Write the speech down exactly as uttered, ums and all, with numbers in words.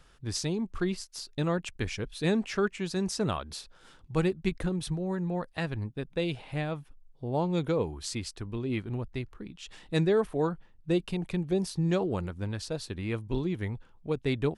the same priests and archbishops and churches and synods, but it becomes more and more evident that they have long ago ceased to believe in what they preach, and therefore they can convince no one of the necessity of believing what they don't